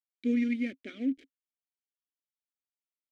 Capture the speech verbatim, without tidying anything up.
Do you yet doubt?